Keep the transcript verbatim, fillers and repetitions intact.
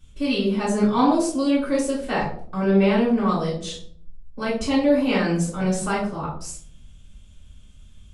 Pity has an almost ludicrous effect on a man of knowledge, like tender hands on a cyclops.